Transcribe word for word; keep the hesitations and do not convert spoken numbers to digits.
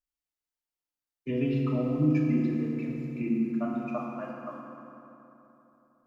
Erich Cohen spielte in den Kämpfen gegen bekannte Schachmeister.